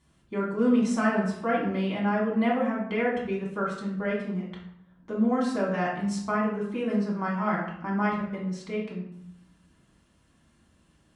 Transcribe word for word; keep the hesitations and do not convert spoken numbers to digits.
Your gloomy silence frightened me, and I would never have dared to be the first in breaking it, the more so that, in spite of the feelings of my heart, I might have been mistaken.